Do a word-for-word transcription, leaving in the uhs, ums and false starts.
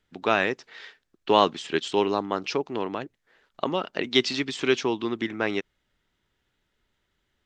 Bu gayet doğal bir süreç. Zorlanman çok normal. Ama hani geçici bir süreç olduğunu bilmen